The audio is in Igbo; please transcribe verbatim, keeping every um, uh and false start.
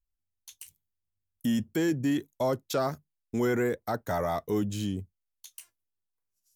Ite dị ọcha nwere akara ojii.